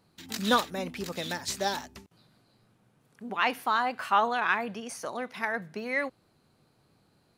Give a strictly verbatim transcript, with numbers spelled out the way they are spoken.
Not many people can match that. Wi-Fi, caller I D, solar power beer.